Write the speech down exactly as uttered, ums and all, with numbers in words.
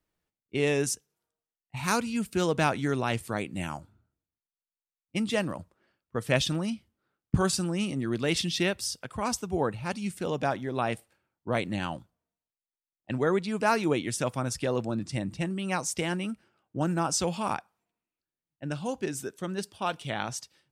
is, how do you feel about your life right now? In general, professionally, personally, in your relationships, across the board, how do you feel about your life right now? And where would you evaluate yourself on a scale of one to ten? ten being outstanding, one not so hot. And the hope is that from this podcast,